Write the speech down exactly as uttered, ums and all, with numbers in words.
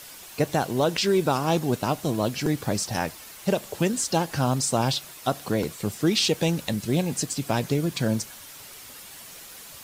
Get that luxury vibe without the luxury price tag. Hit up quince.com slash upgrade for free shipping and three sixty-five day returns.